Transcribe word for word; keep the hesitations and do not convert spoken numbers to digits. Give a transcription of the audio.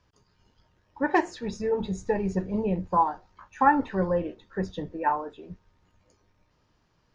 Griffiths resumed his studies of Indian thought, trying to relate it to Christian theology.